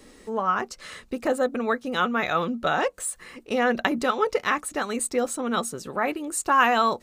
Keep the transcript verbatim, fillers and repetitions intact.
a lot because I've been working on my own books and I don't want to accidentally steal someone else's writing style